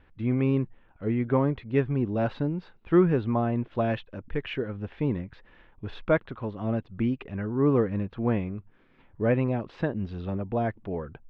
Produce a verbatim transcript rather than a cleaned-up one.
Do you mean, are you going to give me lessons?" Through his mind flashed a picture of the phoenix, with spectacles on its beak and a ruler in its wing, writing out sentences on a blackboard.